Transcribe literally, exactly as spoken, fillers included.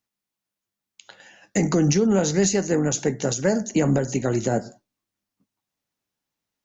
En conjunt l'església té un aspecte esvelt i amb verticalitat.